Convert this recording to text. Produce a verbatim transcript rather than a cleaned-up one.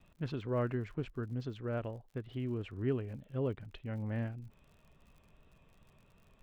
Missus Rogers whispered Missus Rattle that he was really an elegant young man.